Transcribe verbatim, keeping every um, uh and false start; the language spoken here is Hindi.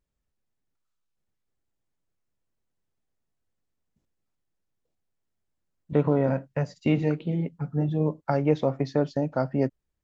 देखो यार, ऐसी चीज है कि अपने जो आई ए एस ऑफिसर्स हैं काफी